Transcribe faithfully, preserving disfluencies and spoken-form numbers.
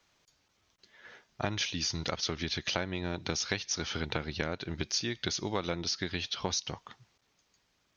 Anschließend absolvierte Kleiminger das Rechtsreferendariat im Bezirk des Oberlandesgericht Rostock.